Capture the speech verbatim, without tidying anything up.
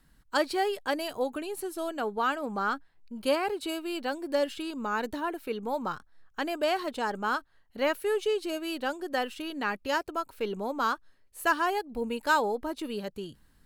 અજય અને ઓગણીસસો નવ્વાણુંમાં ગેર જેવી રંગદર્શી મારધાડ ફિલ્મોમાં અને બે હજારમાં રેફ્યુજી જેવી રંગદર્શી નાટ્યાત્મક ફિલ્મોમાં સહાયક ભૂમિકાઓ ભજવી હતી.